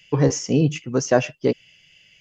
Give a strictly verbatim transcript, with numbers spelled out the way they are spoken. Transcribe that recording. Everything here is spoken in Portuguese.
recente que você acha que é